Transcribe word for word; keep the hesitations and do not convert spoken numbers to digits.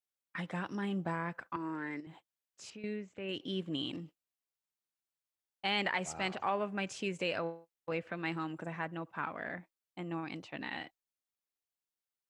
I got mine back on Tuesday evening. And I spent Wow. all of my Tuesday away from my home 'cause I had no power and no internet.